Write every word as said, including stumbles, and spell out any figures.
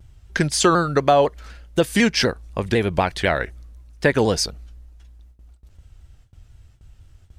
concerned about the future of David Bakhtiari. Take a listen.